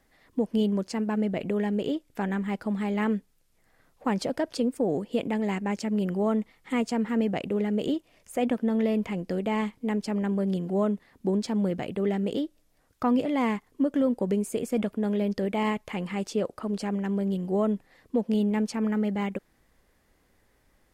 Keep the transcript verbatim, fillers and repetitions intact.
một nghìn một trăm ba mươi bảy đô la Mỹ vào năm hai không hai lăm. Khoản trợ cấp chính phủ hiện đang là ba trăm nghìn won, hai trăm hai mươi bảy đô la Mỹ, sẽ được nâng lên thành tối đa năm trăm năm mươi nghìn won, bốn trăm mười bảy đô la Mỹ. Có nghĩa là mức lương của binh sĩ sẽ được nâng lên tối đa thành hai triệu không trăm năm mươi nghìn won, một nghìn năm trăm năm mươi ba đô la Mỹ.